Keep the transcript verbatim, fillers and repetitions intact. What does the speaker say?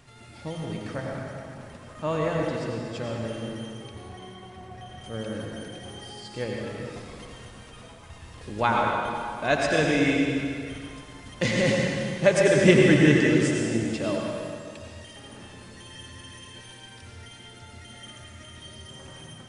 Holy crap. Oh yeah, I just like Charlie for scary. Wow, that's gonna be that's gonna be ridiculous to huge help.